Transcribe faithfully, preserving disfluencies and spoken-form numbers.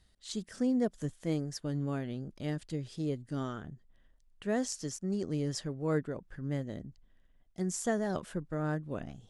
She cleaned up the things one morning after he had gone, dressed as neatly as her wardrobe permitted, and set out for Broadway.